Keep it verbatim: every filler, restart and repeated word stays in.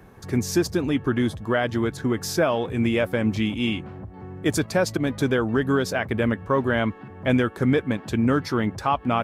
consistently produced graduates who excel in the F M G E. It's a testament to their rigorous academic program and their commitment to nurturing top-notch